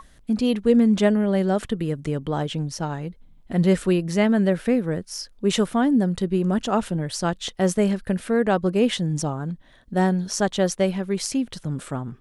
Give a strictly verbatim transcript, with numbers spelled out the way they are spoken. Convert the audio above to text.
Indeed, women generally love to be of the obliging side, and if we examine their favourites, we shall find them to be much oftener such as they have conferred obligations on than such as they have received them from.